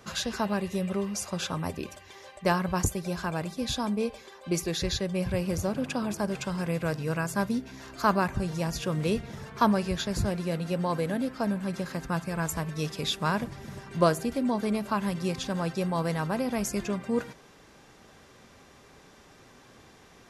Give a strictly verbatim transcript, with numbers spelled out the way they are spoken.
بخش خبری امروز خوش آمدید. در بسته خبری شنبه بیست و ششم مهر هزار و چهارصد و چهار رادیو رضوی خبرهایی از جمله همایش سالیانه معاونان کانون‌های خدمت رضوی کشور، بازدید معاون فرهنگی اجتماعی معاون اول رئیس جمهور